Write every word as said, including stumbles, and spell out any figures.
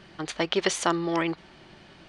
They give us some more information